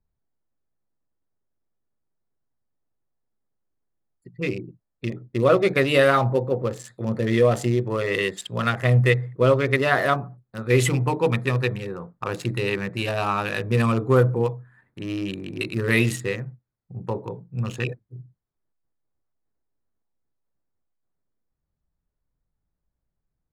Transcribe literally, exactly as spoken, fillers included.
Sí, i igual lo que quería era un poco, pues, como te vio así, pues, buena gente, igual lo que quería era reírse un poco metiéndote miedo, a ver si te metía el miedo en el cuerpo y y reírse un poco, no sé.